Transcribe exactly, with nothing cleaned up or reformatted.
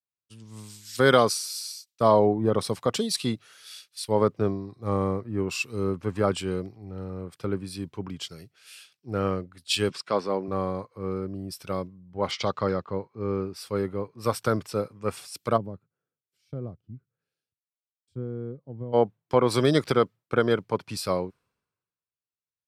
wyraz dał Jarosław Kaczyński w sławetnym już wywiadzie w telewizji publicznej, gdzie wskazał na ministra Błaszczaka jako swojego zastępcę we sprawach wszelakich. Czy owe porozumienie, które premier podpisał,